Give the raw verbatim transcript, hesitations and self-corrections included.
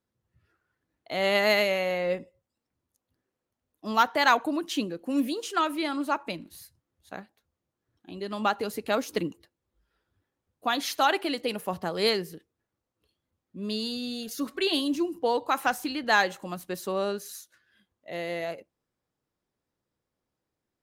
É... Um lateral como Tinga, com vinte e nove anos apenas, certo? Ainda não bateu sequer os trinta. Com a história que ele tem no Fortaleza, me surpreende um pouco a facilidade como as pessoas é,